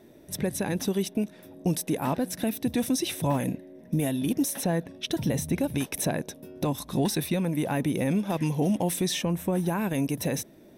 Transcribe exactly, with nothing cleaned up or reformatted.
Plätze einzurichten und die Arbeitskräfte dürfen sich freuen. Mehr Lebenszeit statt lästiger Wegzeit. Doch große Firmen wie I B M haben Homeoffice schon vor Jahren getestet.